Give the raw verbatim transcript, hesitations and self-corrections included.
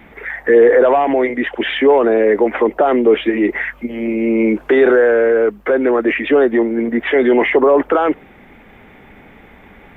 eh, eravamo in discussione, confrontandoci mh, per eh, prendere una decisione di un'indizione di uno sciopero a oltranza.